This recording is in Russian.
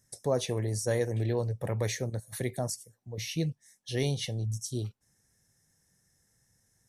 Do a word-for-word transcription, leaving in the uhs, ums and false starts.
расплачивались за это миллионы порабощенных африканских мужчин, женщин и детей.